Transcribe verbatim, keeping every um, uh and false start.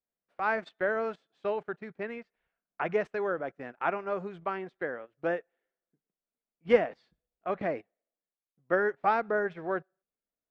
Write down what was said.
five sparrows sold for two pennies? I guess they were back then. I don't know who's buying sparrows, but yes, okay. Bird, five birds are worth